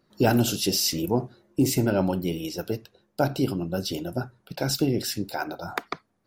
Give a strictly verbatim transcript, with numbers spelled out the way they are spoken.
L'anno successivo, insieme alla moglie Elizabeth, partirono da Genova per trasferirsi in Canada.